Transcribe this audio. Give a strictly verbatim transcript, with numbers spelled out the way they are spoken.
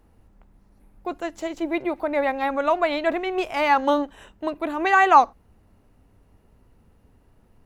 กูจะใช้ชีวิตอยู่คนเดียวยังไงบนโลกใบนี้โดยที่ไม่มีแอร์มึงมึงกูทำไม่ได้หรอก